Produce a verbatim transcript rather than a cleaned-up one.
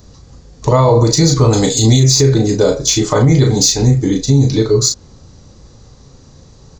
Право быть избранными имеют все кандидаты, чьи фамилии внесены в бюллетени для голосования.